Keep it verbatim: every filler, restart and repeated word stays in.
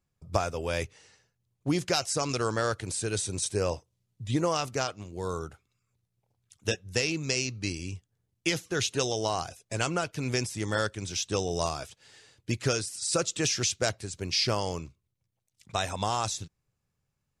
by the way. We've got some that are American citizens still. Do you know I've gotten word that they may be, if they're still alive, and I'm not convinced the Americans are still alive, because such disrespect has been shown by Hamas